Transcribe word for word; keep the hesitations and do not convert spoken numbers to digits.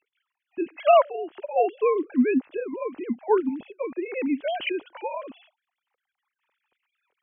His travels also convinced him of the importance of the anti-fascist cause.